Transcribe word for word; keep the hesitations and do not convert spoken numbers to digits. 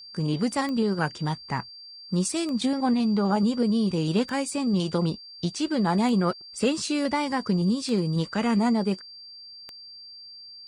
区に部残留が決まった。にせんじゅうごねん度はに部にいで入れ替え戦に挑み、いち部なないの専修大学ににじゅうにからななで